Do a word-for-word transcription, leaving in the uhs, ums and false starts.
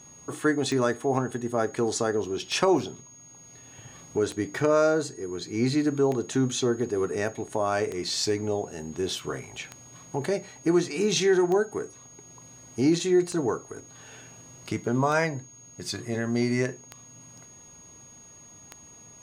A frequency like four hundred fifty-five kilocycles was chosen was because it was easy to build a tube circuit that would amplify a signal in this range. Okay? It was easier to work with. Easier to work with. Keep in mind, it's an intermediate